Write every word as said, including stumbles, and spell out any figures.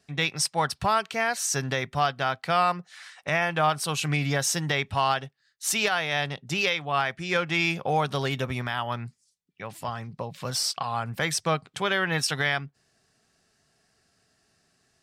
Dayton Sports Podcast, cinday pod dot com, and on social media, CindayPod, C I N D A Y P O D, or the Lee W. Mowen. You'll find both of us on Facebook, Twitter, and Instagram.